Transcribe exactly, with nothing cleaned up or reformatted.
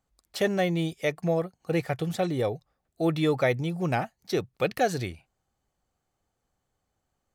चेन्नाईनि एगम'र रैखाथुमसालियाव अडिय' गाइडनि गुनआ जोबोद गाज्रि।